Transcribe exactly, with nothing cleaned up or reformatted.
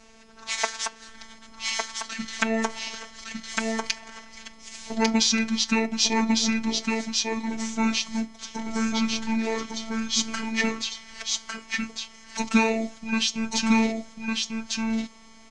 When the seekers go beside the seekers go beside the face, look and raises the lights, face sketch it, sketch it. The go, listening to, listening to.